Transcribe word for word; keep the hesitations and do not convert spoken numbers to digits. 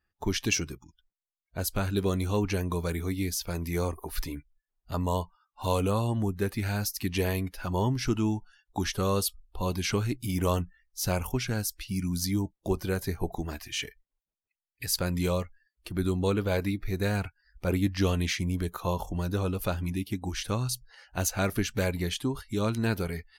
کشته شده بود. از پهلوانی‌ها و جنگاوری‌های اسفندیار گفتیم، اما حالا مدتی هست که جنگ تمام شد و گشتاسپ پادشاه ایران سرخوش از پیروزی و قدرت حکومتشه. اسفندیار که به دنبال وعده پدر برای جانشینی به کاخ اومده، حالا فهمیده که گشتاسپ از حرفش برگشته و خیال نداره